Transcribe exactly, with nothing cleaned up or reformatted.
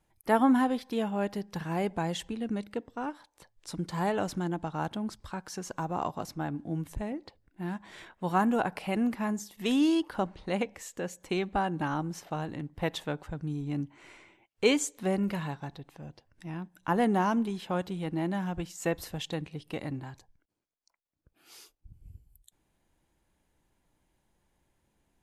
Darum habe ich dir heute drei Beispiele mitgebracht, zum Teil aus meiner Beratungspraxis, aber auch aus meinem Umfeld, ja, woran du erkennen kannst, wie komplex das Thema Namenswahl in Patchwork-Familien ist, wenn geheiratet wird. Ja. Alle Namen, die ich heute hier nenne, habe ich selbstverständlich geändert.